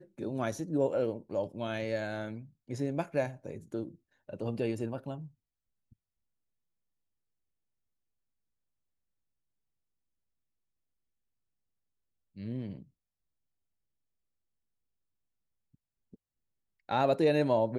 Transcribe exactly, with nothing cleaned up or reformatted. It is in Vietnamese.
kiểu ngoài xích gô ờ, lột ngoài uh, Genshin Impact ra, tại tôi tôi không chơi Genshin Impact lắm. Ừ. À Battle Animal